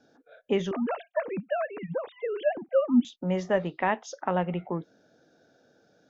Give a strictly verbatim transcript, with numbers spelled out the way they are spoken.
És un dels territoris dels seus entorns més dedicats a l'agricultura.